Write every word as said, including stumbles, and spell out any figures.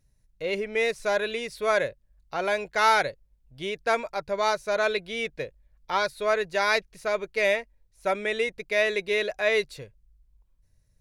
एहिमे सरलि स्वर, अलङ्कार, गीतम अथवा सरल गीत आ स्वर जाति सबकेँ सम्मिलित कयल गेल अछि।